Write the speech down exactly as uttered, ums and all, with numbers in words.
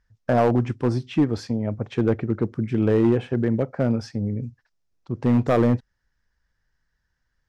é algo de positivo, assim, a partir daquilo que eu pude ler e achei bem bacana, assim. Tu tem um talento